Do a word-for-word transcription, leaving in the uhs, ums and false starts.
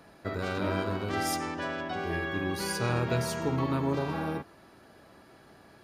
debruçadas como namoradas.